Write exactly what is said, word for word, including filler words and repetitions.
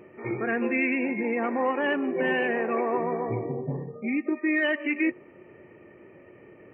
Prendí mi amor entero y tu pie chiquito